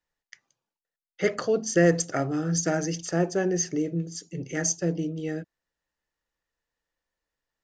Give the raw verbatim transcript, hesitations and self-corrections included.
Heckroth selbst aber sah sich Zeit seines Lebens in erster Linie